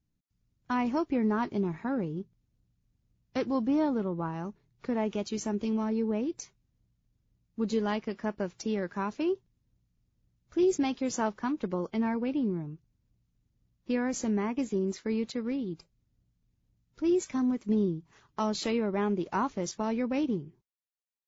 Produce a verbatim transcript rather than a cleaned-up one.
I hope you're not in a hurry. It will be a little while. Could I get you something while you wait? Would you like a cup of tea or coffee? Please make yourself comfortable in our waiting room. Here are some magazines for you to read. Please come with me. I'll show you around the office while you're waiting.